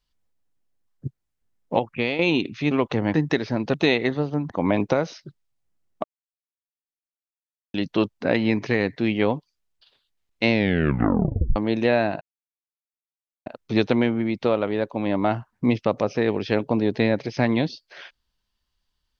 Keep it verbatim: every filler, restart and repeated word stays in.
Ok, fíjate lo que me interesante te- es bastante comentas, similitud ahí entre tú y yo. Eh, familia, pues yo también viví toda la vida con mi mamá. Mis papás se divorciaron cuando yo tenía tres años